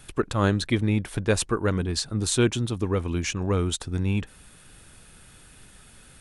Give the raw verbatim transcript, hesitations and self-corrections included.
Desperate times give need for desperate remedies, and the surgeons of the revolution rose to the need.